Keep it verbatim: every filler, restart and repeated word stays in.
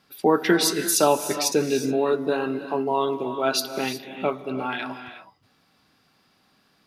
The fortress itself extended more than along the west bank of the Nile.